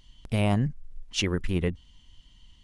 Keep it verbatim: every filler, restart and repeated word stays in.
"Anne?" she repeated.